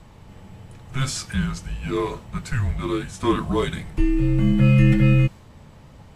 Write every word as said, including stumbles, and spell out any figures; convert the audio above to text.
This is the, uh, the tune that I started writing.